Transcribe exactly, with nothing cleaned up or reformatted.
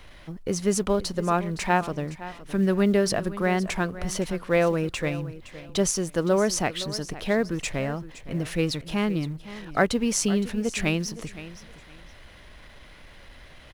is visible to the modern traveler from the windows of a Grand Trunk Pacific Railway train, just as the lower sections of the Caribou Trail in the Fraser Canyon are to be seen from the trains of the